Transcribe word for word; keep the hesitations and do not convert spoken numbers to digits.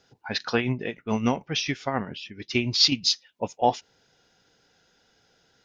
has claimed it will not pursue farmers who retain seeds of off-